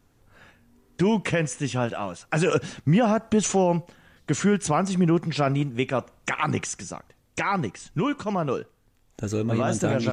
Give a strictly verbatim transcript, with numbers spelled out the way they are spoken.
Du kennst dich halt aus. Also mir hat bis vor gefühlt zwanzig Minuten Janine Wickert gar nichts gesagt. Gar nichts. null Komma null. Da soll mal jemand sagen,